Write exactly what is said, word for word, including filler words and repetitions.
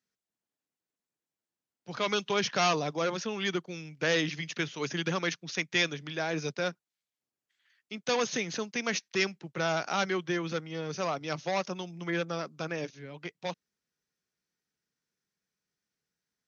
Porque aumentou a escala. Agora você não lida com dez, vinte pessoas, você lida realmente com centenas, milhares até. Então, assim, você não tem mais tempo pra... Ah, meu Deus, a minha, sei lá, minha avó tá no, no meio da, da neve. Alguém...